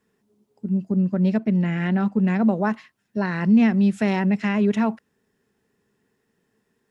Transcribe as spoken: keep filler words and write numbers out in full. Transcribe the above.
คุณ คุณคนนี้ก็เป็นน้าเนาะ คุณน้าก็บอกว่า หลานเนี่ยมีแฟนนะคะ อายุเท่า